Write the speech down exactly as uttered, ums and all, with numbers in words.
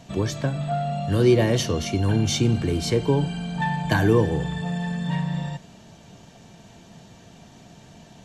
puesta, no dirá eso, sino un simple y seco «ta luego».